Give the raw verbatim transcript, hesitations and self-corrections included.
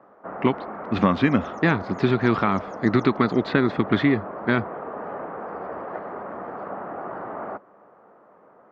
Klopt. Dat is waanzinnig. Ja, dat is ook heel gaaf. Ik doe het ook met ontzettend veel plezier. Ja.